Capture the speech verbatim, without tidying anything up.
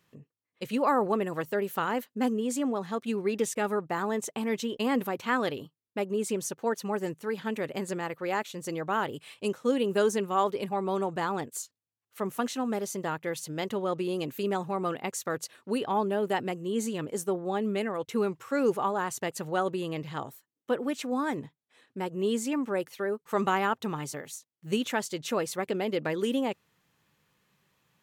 If you are a woman over thirty-five, magnesium will help you rediscover balance, energy, and vitality. Magnesium supports more than three hundred enzymatic reactions in your body, including those involved in hormonal balance. From functional medicine doctors to mental well-being and female hormone experts, we all know that magnesium is the one mineral to improve all aspects of well-being and health. But which one? Magnesium Breakthrough from Bioptimizers, the trusted choice recommended by leading experts.